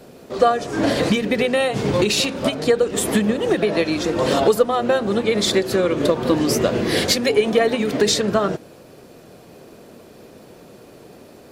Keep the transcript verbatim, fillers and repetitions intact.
Birbirine eşitlik ya da üstünlüğünü mü belirleyecek? O zaman ben bunu genişletiyorum toplumumuzda. Şimdi engelli yurttaşımdan